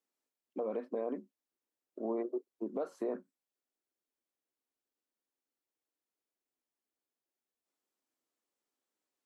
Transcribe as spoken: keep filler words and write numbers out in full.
لو عرفنا يعني. وبس يعني.